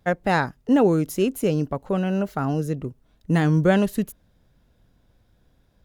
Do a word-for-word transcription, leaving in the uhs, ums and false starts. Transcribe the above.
Pɛpɛ a na wɔretiatia nyimpa kor no no fa ahodze do na mbra no so